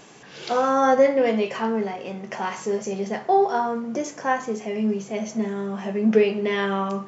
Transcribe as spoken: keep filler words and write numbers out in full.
oh then when they come like in classes you just like oh um this class is having recess now having break now